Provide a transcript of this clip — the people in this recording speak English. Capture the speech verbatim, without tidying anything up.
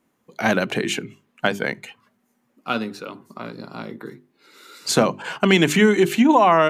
adaptation, I think. I think so. I I agree. So, I mean, if you if you are